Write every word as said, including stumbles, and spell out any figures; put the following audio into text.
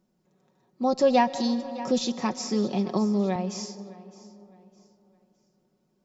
Motoyaki, kushikatsu, and omurice.